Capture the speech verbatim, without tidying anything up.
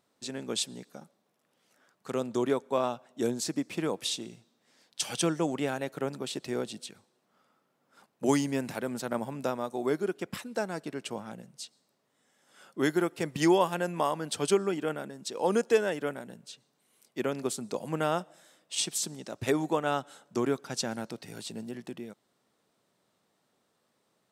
지는 것입니까? 그런 노력과 연습이 필요 없이 저절로 우리 안에 그런 것이 되어지죠. 모이면 다른 사람 험담하고 왜 그렇게 판단하기를 좋아하는지, 왜 그렇게 미워하는 마음은 저절로 일어나는지, 어느 때나 일어나는지, 이런 것은 너무나 쉽습니다. 배우거나 노력하지 않아도 되어지는 일들이에요.